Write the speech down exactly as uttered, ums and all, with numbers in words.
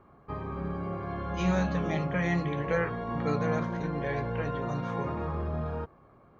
He was the mentor and elder brother of film director Johan Ford.